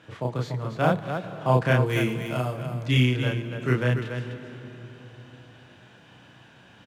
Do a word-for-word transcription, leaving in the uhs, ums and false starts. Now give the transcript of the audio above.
focusing on that. How can we um, deal and prevent